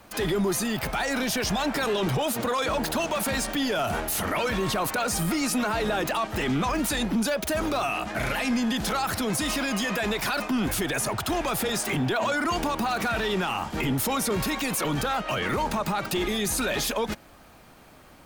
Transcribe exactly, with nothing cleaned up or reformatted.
Musik, bayerische Schmankerl und Hofbräu Oktoberfestbier. Freu dich auf das Wiesn-Highlight ab dem neunzehnten September. Rein in die Tracht und sichere dir deine Karten für das Oktoberfest in der Europapark Arena. Infos und Tickets unter europapark punkt de slash oktoberfest.